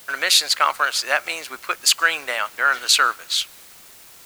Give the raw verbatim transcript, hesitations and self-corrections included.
In a missions conference, that means we put the screen down during the service.